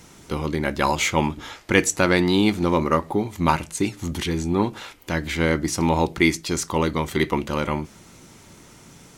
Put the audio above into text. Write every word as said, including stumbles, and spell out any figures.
dohodli na ďalšom predstavení v novom roku, v marci, v březnu, takže by som mohol prísť s kolegom Filipom Tellerom.